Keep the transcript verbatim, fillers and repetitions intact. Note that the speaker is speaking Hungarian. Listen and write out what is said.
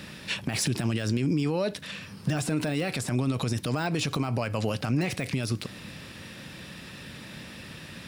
megszültem, hogy az mi, mi volt, de aztán utána elkezdtem gondolkozni tovább, és akkor már bajba voltam. Nektek mi az utolsó?